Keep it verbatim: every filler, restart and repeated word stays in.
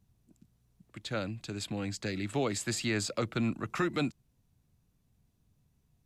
Return to this morning's Daily Voice. This year's open recruitment